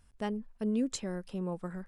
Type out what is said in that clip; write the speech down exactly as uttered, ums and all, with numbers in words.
Then a new terror came over her.